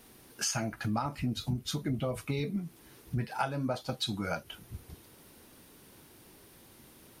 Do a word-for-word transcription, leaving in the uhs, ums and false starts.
Sankt Martinsumzug im Dorf geben, mit allem, was dazugehört.